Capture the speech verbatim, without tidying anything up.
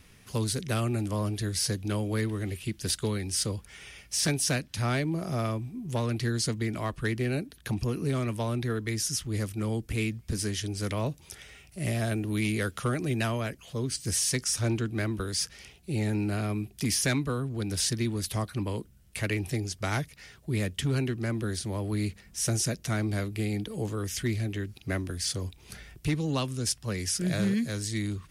close it down, and volunteers said, no way, we're going to keep this going. So since that time, uh, volunteers have been operating it completely on a voluntary basis. We have no paid positions at all. And we are currently now at close to six hundred members. In um, December, when the city was talking about cutting things back, we had two hundred members, while we, since that time, have gained over three hundred members. So people love this place, mm-hmm. as, as you